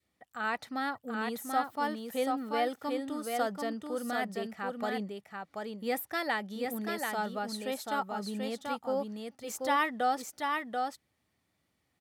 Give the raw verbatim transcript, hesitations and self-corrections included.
आठमा उनी सफल फिल्म वेलकम टु सज्जनपुरमा देखा परिन्। यसका लागि उनले सर्वश्रेष्ठ अभिनेत्रीको स्टारडस्ट